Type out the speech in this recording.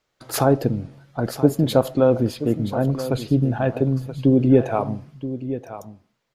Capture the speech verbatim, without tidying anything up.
Zeiten, als Wissenschaftler sich wegen Meinungsverschiedenheiten duelliert haben.